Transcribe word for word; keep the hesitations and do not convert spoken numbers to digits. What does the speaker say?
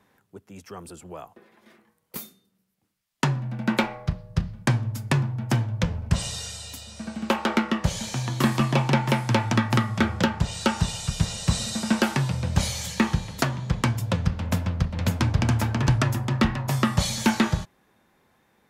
with these drums as well.